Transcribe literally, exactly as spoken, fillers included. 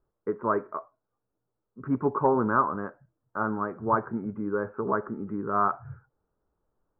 it's like uh, people call him out on it and like, why couldn't you do this or why couldn't you do that?